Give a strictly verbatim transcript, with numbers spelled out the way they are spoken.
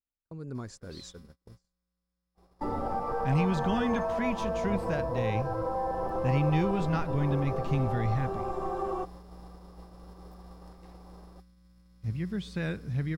Come into my study, said Nicholas. And he was going to preach a truth that day that he knew was not going to make the king very happy. Have you ever said, have you